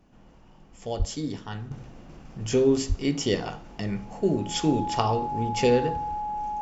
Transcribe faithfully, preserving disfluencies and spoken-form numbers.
Foo Chee Han Jules Itier and Hu Tsu Tau Richard